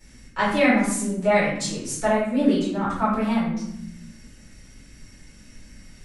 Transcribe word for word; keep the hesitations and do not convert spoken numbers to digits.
I fear I must seem very obtuse, but I really do not comprehend.